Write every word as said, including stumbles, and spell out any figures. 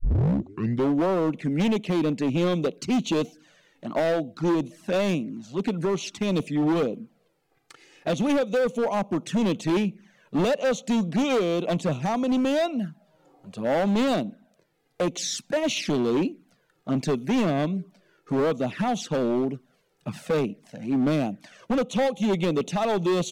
in the Word, communicate unto him that teacheth in all good things. Look at verse ten if you would. As we have therefore opportunity, let us do good unto how many men? Unto all men, especially unto them who are of the household of faith. Amen. I want to talk to you again. The title of this